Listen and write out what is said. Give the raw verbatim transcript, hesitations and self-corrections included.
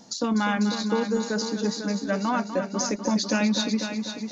somarmos todas as sugestões da nota, você constrói um subsídio.